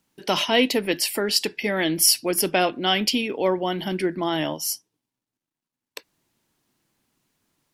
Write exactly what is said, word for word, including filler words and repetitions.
At the height of its first appearance was about ninety or one hundred miles.